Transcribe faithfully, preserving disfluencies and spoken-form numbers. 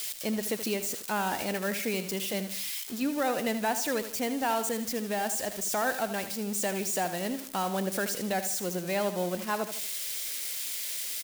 in the fiftieth uh, anniversary edition, you wrote an investor with ten thousand dollars to invest at the start of nineteen seventy-seven, um, when the first index was available, would have a